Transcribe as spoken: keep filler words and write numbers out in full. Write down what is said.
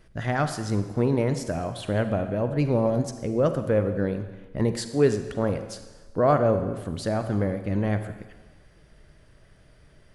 The house is in Queen Anne style, surrounded by velvety lawns, a wealth of evergreen, and exquisite plants, brought over from South America and Africa.